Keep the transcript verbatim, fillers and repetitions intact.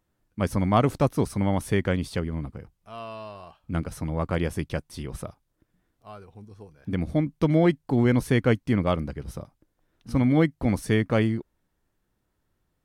まあ、その丸ふたつをそのまま正解にしちゃう世の中よ。あなんかその分かりやすいキャッチーをさ。あでも本当そうね。でも本当もう一個上の正解っていうのがあるんだけどさ、そのもう一個の正解